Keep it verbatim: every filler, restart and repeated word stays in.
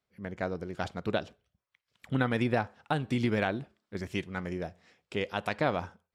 mercado del gas natural. Una medida antiliberal, es decir, una medida que atacaba